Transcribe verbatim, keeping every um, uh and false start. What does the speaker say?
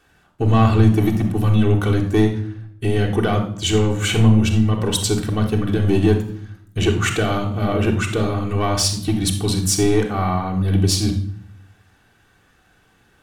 pomáhly ty vytipované lokality i jako dát, že všema možnýma prostředkama těm lidem vědět, že už ta, že už ta nová síť je k dispozici a měli by si